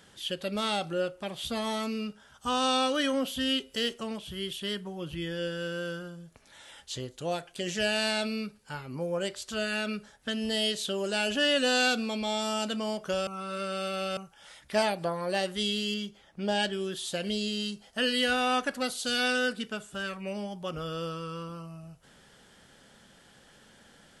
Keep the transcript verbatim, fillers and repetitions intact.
Cette aimable personne, ah oui, on sait et on sait ses beaux yeux. C'est toi que j'aime, amour extrême, venez soulager le moment de mon cœur. Car dans la vie, ma douce amie, il n'y a que toi seul qui peut faire mon bonheur.